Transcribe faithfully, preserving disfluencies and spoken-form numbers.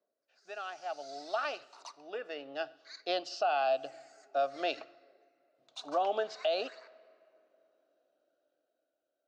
then I have life living inside of me. Romans eight.